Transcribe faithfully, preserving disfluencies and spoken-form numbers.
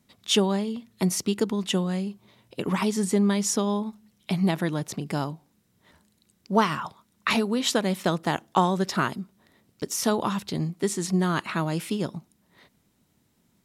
Joy, unspeakable joy, it rises in my soul and never lets me go. Wow, I wish that I felt that all the time, but so often this is not how I feel.